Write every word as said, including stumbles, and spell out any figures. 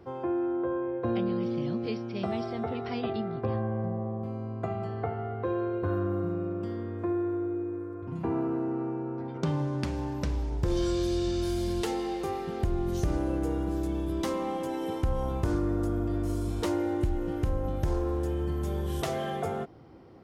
안녕하세요. 베스트 엠알 샘플 파일입니다.